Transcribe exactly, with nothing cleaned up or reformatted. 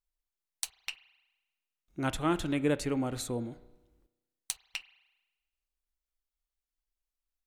Ng'ato ka ng'ato nigi ratiro mar somo.